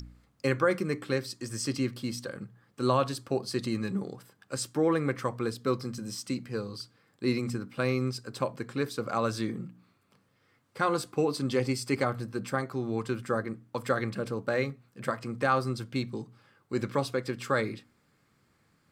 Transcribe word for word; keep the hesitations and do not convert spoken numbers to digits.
In a break in the cliffs is the city of Keystone, the largest port city in the north, a sprawling metropolis built into the steep hills leading to the plains atop the cliffs of Alazoon. Countless ports and jetties stick out into the tranquil waters of Dragon, of Dragon Turtle Bay, attracting thousands of people with the prospect of trade.